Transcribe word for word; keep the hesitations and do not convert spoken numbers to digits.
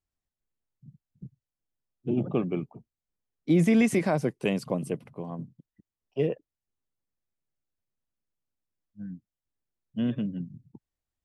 बिल्कुल बिल्कुल, इजीली सिखा सकते हैं इस कॉन्सेप्ट को हम कि हम्म हम्म हम्म हम्म।